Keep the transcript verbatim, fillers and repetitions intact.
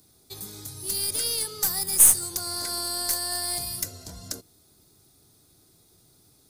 എരിയും മനസ്സുമായി